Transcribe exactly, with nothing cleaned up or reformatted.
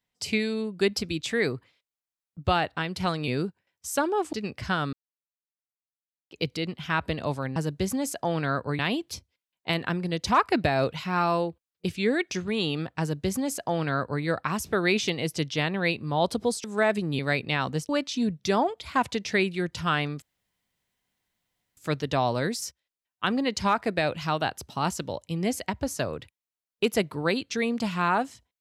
too good to be true. But I'm telling you, some of it didn't come. It didn't happen overnight. As a business owner or night, and I'm going to talk about how if your dream as a business owner or your aspiration is to generate multiple streams of revenue right now, this which you don't have to trade your time for the dollars, I'm going to talk about how that's possible in this episode. It's a great dream to have.